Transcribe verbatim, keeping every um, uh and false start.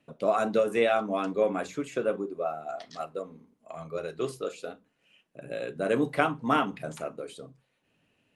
تا اندازه هم آهنگا مشهور شده بود و مردم آهنگا را دوست داشتن. در امون کمپ من هم کنسرت داشتم